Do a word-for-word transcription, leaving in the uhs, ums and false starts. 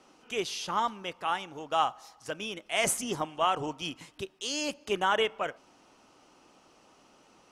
के शाम में कायम होगा। जमीन ऐसी हमवार होगी कि एक किनारे पर